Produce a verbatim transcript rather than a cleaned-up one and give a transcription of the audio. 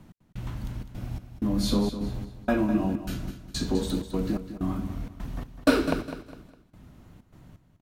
You know, so I don't know. I'm supposed to put it on.